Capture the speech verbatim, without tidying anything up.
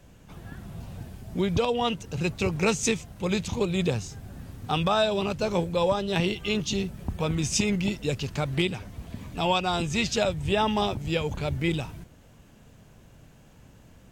We don't want retrogressive political leaders ambaye wanataka kugawanya hii nchi kwa misingi ya kikabila na wanaanzisha vyama vya ukabila.